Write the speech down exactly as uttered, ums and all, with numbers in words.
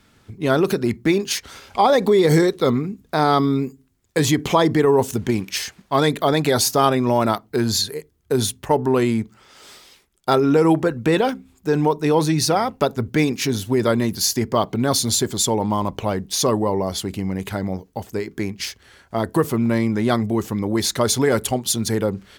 You know, look at their bench. I think where you hurt them um, is you play better off the bench. I think I think our starting lineup is is probably a little bit better than what the Aussies are, but the bench is where they need to step up. And Nelson Sefa-Solomona played so well last weekend when he came off that bench. Uh, Griffin Neame, the young boy from the West Coast. Leo Thompson's had a